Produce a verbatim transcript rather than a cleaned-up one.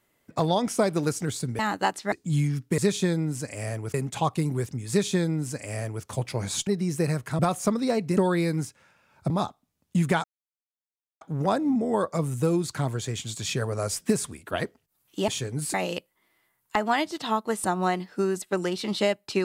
Alongside the listener submit, yeah, that's right. You've been musicians and within talking with musicians and with cultural historians that have come about some of the historians um, up. You've got one more of those conversations to share with us this week, right? Yes, right. I wanted to talk with someone whose relationship to